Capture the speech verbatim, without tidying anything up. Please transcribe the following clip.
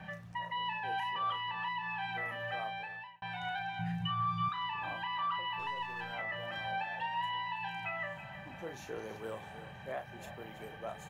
Pretty sure they will. Kathy's pretty good about